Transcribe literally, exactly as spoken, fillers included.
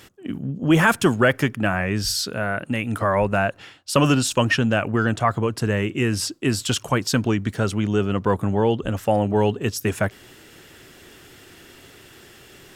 we have to recognize, uh, Nate and Carl, that some of the dysfunction that we're going to talk about today is is just quite simply because we live in a broken world, in a fallen world. It's the effect